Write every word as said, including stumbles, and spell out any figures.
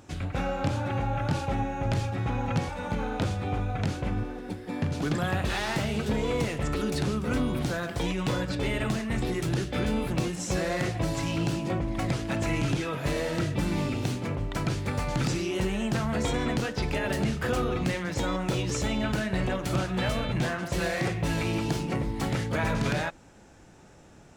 With my eyelids glued to a roof, I feel much better when there's little to prove. And with certainty, I take your head me. You see, it ain't always sunny, but you got a new coat. And every song you sing, I'm learning note for note. And I'm certainly right where I